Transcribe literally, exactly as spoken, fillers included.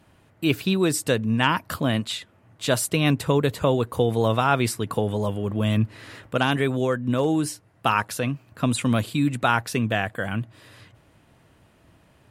if he was to not clinch, just stand toe-to-toe with Kovalev, obviously Kovalev would win. But Andre Ward knows boxing, comes from a huge boxing background.